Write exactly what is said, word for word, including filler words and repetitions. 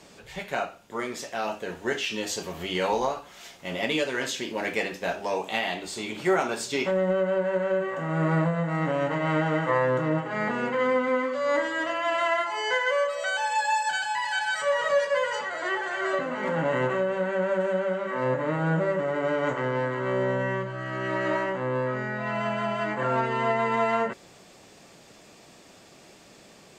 The pickup brings out the richness of a viola and any other instrument you want to get into that low end. So you can hear on this G.